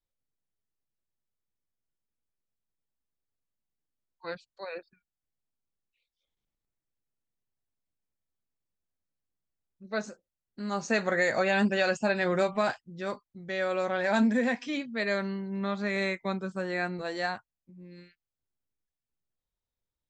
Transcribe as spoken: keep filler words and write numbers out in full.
Pues, pues, pues, no sé, porque obviamente yo al estar en Europa, yo veo lo relevante de aquí, pero no sé cuánto está llegando allá. Mm,